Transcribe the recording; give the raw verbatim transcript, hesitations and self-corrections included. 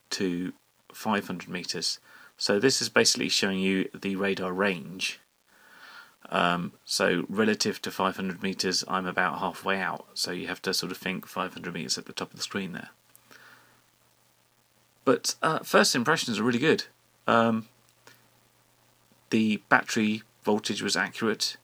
to five hundred meters. So this is basically showing you the radar range. Um, so relative to five hundred meters, I'm about halfway out. So you have to sort of think five hundred meters at the top of the screen there. But uh, first impressions are really good. Um, the battery voltage was accurate.